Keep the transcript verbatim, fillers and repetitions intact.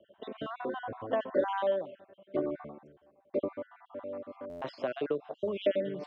matagal. Kasalukuyan